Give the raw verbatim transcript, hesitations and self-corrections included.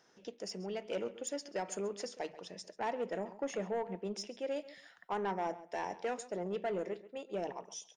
tekitas see muljet elutusest või absoluutsest vaikusest. Värvide rohkus ja hoogne pintslikiri annavad teostele nii palju rütmi ja elavust.